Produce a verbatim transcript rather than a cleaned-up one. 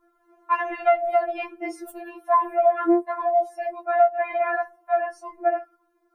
Para los dientes utilizan los lanzados para atraer a la sombra.